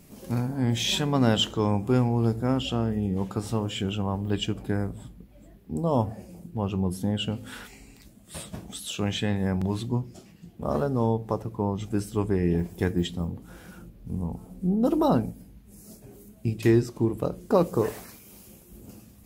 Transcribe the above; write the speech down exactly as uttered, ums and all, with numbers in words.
Siemaneczko, byłem u lekarza i okazało się, że mam leciutkie, no może mocniejsze wstrząsienie mózgu, ale no patokoż wyzdrowieje kiedyś tam, no normalnie. I gdzie jest kurwa Koko?